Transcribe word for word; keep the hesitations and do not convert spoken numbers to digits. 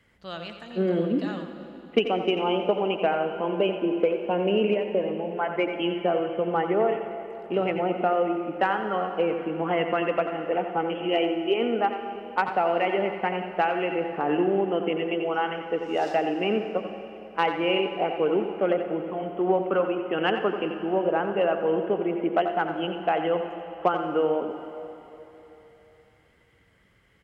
Todavía están incomunicados. Sí, continúan incomunicados. Son veintiséis familias, tenemos más de quince adultos mayores. Los hemos estado visitando, eh, fuimos ayer con el Departamento de la Familia y Vivienda. Hasta ahora ellos están estables de salud, no tienen ninguna necesidad de alimentos. Ayer el acueducto les puso un tubo provisional porque el tubo grande de acueducto principal también cayó cuando